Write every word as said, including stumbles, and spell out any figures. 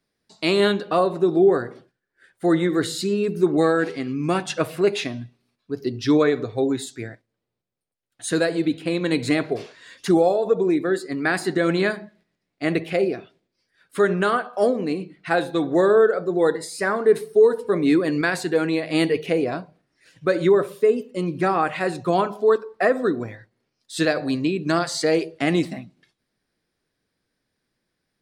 and of the Lord, for you received the word in much affliction with the joy of the Holy Spirit, so that you became an example to all the believers in Macedonia and Achaia. For not only has the word of the Lord sounded forth from you in Macedonia and Achaia, but your faith in God has gone forth everywhere, so that we need not say anything.